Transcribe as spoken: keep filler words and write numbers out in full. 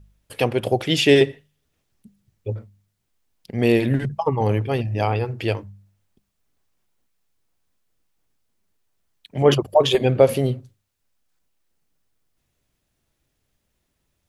truc un peu trop cliché. Mais Lupin, non, Lupin, il n'y a rien de pire. Moi, je crois que j'ai même pas fini.